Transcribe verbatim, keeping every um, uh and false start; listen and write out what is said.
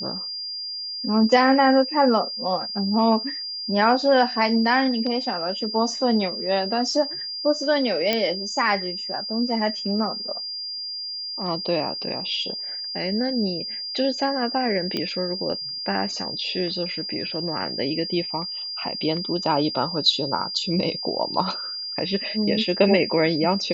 的。然后加拿大都太冷了，然后你要是还，你当然你可以选择去波士顿、纽约，但是波士顿、纽约也是夏季去啊，冬季还挺冷的。啊，对啊，对啊，是。哎，那你就是加拿大人，比如说，如果大家想去，就是比如说暖的一个地方，海边度假，一般会去哪？去美国吗？还是也嗯，是跟美国人一样去